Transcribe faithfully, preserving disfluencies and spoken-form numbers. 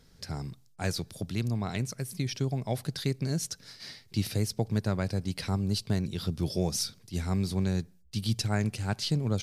haben. Also Problem Nummer eins, als die Störung aufgetreten ist, die Facebook-Mitarbeiter, die kamen nicht mehr in ihre Büros. Die haben so eine digitalen Kärtchen oder